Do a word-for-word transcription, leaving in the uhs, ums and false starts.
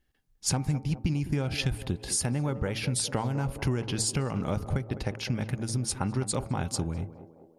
Something deep beneath you shifted, sending vibrations strong enough to register on earthquake detection mechanisms hundreds of miles away.